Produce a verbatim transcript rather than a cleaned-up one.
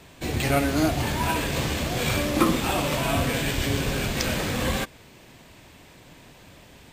Get under that.